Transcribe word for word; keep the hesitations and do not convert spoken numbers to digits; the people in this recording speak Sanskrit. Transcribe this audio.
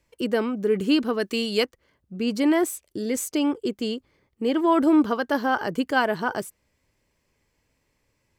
इदं दृढीभवति यत् बिजनेस् लिस्टिंग् इति निर्वोढुं भवतः अधिकारः अस्ति।